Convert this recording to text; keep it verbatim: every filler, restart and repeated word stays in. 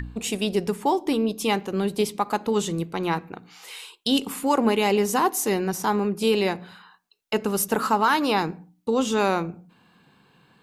в виде дефолта эмитента, но здесь пока тоже непонятно. И форма реализации на самом деле этого страхования тоже